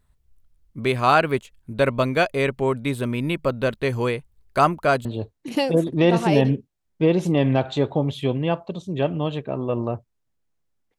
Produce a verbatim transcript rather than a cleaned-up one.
ਬਿਹਾਰ ਵਿੱਚ ਦਰਭੰਗਾ ਏਅਰਪੋਰਟ ਦੀ ਜ਼ਮੀਨੀ pıddır ਤੇ ਹੋਏ ਕੰਮਕਾਜ Bence. Ver, verirsin, Daha iyi. em, verirsin emlakçıya komisyonunu yaptırırsın canım. Ne olacak Allah Allah.